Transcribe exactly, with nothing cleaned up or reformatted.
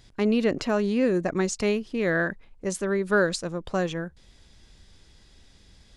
I needn't tell you that my stay here is the reverse of a pleasure.